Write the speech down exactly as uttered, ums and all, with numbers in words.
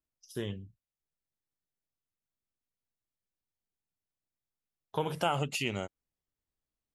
Sim. Como que tá a rotina?